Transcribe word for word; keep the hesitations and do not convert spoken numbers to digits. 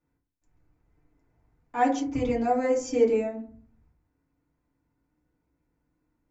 а четыре новая серия